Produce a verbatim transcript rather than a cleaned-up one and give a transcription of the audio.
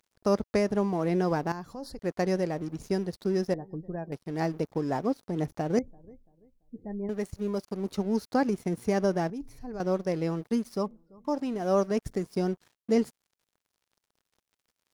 Doctor Pedro Moreno Badajo, secretario de la División de Estudios de la Cultura Regional de Cólagos. Buenas tardes. Y también recibimos con mucho gusto al licenciado David Salvador de León Rizo, coordinador de extensión del